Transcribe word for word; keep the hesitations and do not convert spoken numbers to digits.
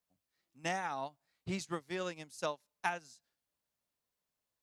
Now, he's revealing himself as